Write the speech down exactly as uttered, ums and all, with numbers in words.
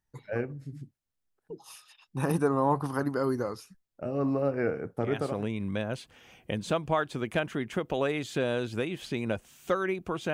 فاهم. ده ايه ده موقف غريب قوي ده اصلا. اه والله اضطريت اروح. Gasoline mess. In some parts of the country, triple A says they've seen a thirty percent